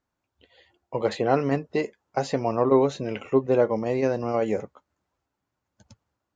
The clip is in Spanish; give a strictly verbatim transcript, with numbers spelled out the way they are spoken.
Ocasionalmente hace monólogos en el Club de la Comedia de Nueva York.